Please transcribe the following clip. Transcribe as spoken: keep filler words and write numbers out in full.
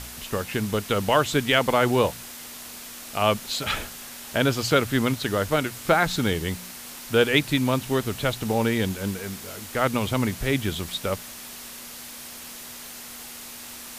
instruction. But uh, Barr said, yeah, but I will. Uh, so, and as I said a few minutes ago, I find it fascinating that eighteen months worth of testimony and, and, and God knows how many pages of stuff